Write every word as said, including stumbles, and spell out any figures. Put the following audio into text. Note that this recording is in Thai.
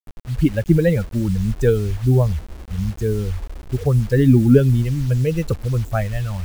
ผิดแล้วที่มาเล่นกับกูเดี๋ยวมึงเจอด้วงเดี๋ยวมึงเจอทุกคนจะได้รู้เรื่องนี้มันไม่ได้จบแค่บนไฟแน่นอน